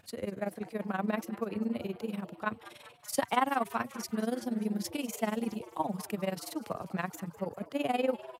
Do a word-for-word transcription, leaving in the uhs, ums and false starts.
i hvert fald gjort mig opmærksom på inden øh, det her program, så er der jo faktisk noget, som vi måske særligt i år skal være super opmærksom på, og det er jo